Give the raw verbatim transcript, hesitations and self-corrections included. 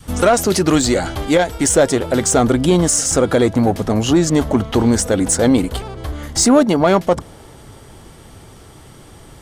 Здравствуйте, друзья! Я писатель Александр Генис с сорокалетним опытом в жизни в культурной столице Америки. Сегодня в моем подкасте